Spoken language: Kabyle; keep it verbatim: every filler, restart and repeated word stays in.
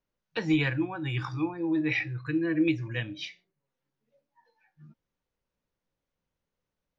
Ad yernu ad yexḍu i wid iḥedqen armi d ulamek.